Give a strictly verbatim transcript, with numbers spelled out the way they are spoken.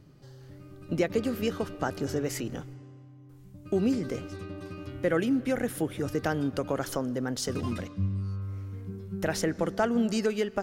de aquellos viejos patios de vecino, humildes, pero limpios refugios de tanto corazón de mansedumbre. Tras el portal hundido y el